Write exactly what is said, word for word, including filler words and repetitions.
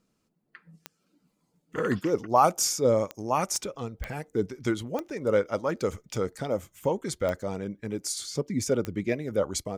Very good. Lots, uh, lots to unpack. That there's one thing that I, I'd like to to kind of focus back on, and, and it's something you said at the beginning of that response.